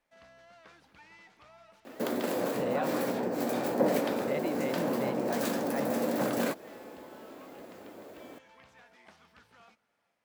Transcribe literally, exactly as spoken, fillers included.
Thế à? Thế thì thế thì thế thì anh anh